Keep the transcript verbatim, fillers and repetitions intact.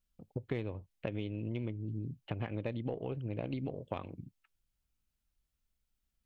ok rồi. Tại vì như mình chẳng hạn người ta đi bộ ấy, người ta đi bộ khoảng